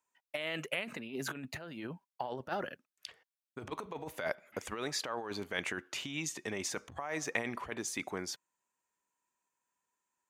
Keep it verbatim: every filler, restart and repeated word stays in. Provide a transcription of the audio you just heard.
and Anthony is going to tell you all about it. The Book of Boba Fett, a thrilling Star Wars adventure teased in a surprise end credit sequence